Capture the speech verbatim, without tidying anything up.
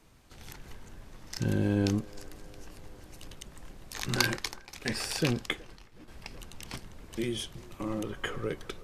Um, now, I think these are the correct